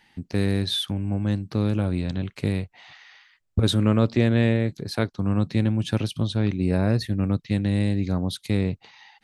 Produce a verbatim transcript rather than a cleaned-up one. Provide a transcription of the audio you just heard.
Es un momento de la vida en el que pues uno no tiene, exacto, uno no tiene muchas responsabilidades y uno no tiene, digamos que